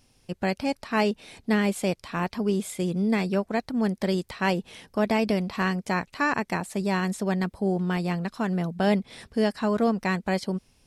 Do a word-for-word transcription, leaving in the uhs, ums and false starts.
ในประเทศไทยนายเศรษฐาทวีสินนายกรัฐมนตรีไทยก็ได้เดินทางจากท่าอากาศยานสุวรรณภูมิมายังนครเมลเบิร์นเพื่อเข้าร่วมการประชุม